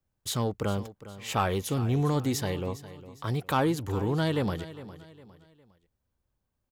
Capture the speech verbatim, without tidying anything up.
सा उपरांत शाळेचो निमणो दीस आयलो आनी काळीज भरून आयलें म्हाजें.